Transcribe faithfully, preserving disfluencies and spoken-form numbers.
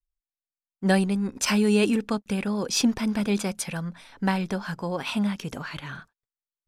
너희는 자유의 율법대로 심판받을 자처럼 말도 하고 행하기도 하라.